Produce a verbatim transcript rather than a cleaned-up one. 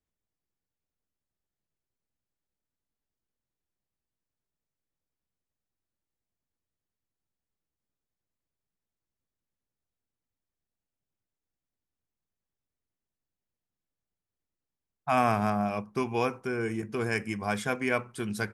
हाँ हाँ, अब तो बहुत ये तो है कि भाषा भी आप चुन सकते